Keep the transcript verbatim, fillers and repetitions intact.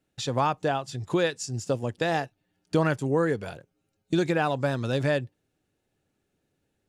of opt-outs and quits and stuff like that, don't have to worry about it. You look at Alabama. They've had